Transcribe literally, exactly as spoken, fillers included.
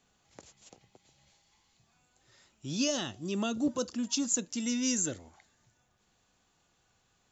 я не могу подключиться к телевизору